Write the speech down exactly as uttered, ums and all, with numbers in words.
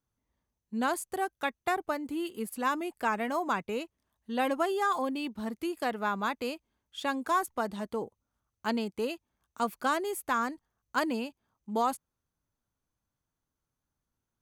Nasr કટ્ટરપંથી Islamic કારણો માટે લડવૈયાઓની ભરતી કરવા માટે શંકાસ્પદ હતો અને તે અફઘાનિસ્તાન અને બોસ્નિયામાં પણ સક્રિય હતો.